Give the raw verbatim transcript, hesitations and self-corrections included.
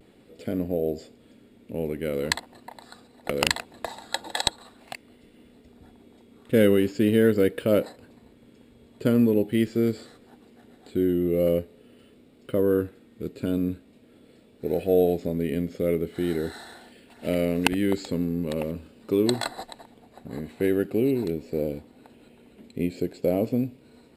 ten holes altogether. Okay, what you see here is I cut ten little pieces to uh, cover the ten little holes on the inside of the feeder. Uh, I'm going to use some uh, glue. My favorite glue is uh, E six thousand.